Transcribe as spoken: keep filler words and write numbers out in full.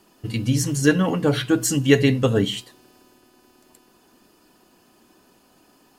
Und in diesem Sinne unterstützen wir den Bericht.